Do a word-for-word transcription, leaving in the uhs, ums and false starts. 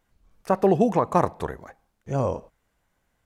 Sä oot ollut Huglan kartturi vai? Joo.